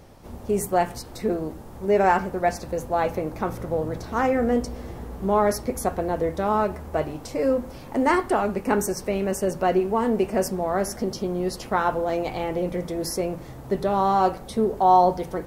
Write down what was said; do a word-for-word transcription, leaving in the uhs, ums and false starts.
He's left to live out the rest of his life in comfortable retirement. Morris picks up another dog, Buddy two, and that dog becomes as famous as Buddy one because Morris continues traveling and introducing the dog to all different